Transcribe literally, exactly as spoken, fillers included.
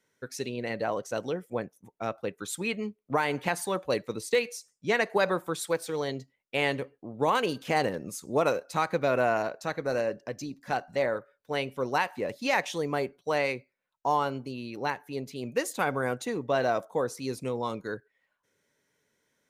Sedin and Alex Edler went uh, played for Sweden. Ryan Kessler played for the States. Yannick Weber for Switzerland, and Ronnie Kennens. What a talk about a talk about a, a deep cut there, playing for Latvia. He actually might play on the Latvian team this time around too, but uh, of course he is no longer